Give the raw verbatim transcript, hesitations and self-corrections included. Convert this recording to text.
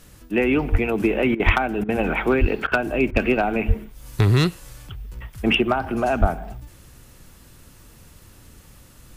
لا يمكن بأي حال من الأحوال إدخال أي تغيير عليه. امم امشي معك الماء أبعد.